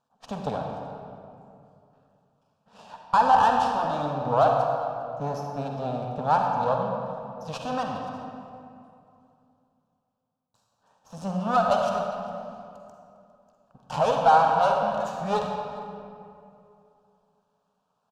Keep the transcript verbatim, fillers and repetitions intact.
Stimmte gar nicht. Alle Anschuldigungen dort, die, die, die gemacht wurden, sie stimmen nicht. Sie sind nur ein Stück Teilwahrheiten für